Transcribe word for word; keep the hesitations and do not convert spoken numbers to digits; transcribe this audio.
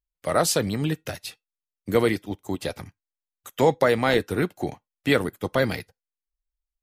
Пора самим летать, — говорит утка утятам. Кто поймает рыбку, первый, кто поймает,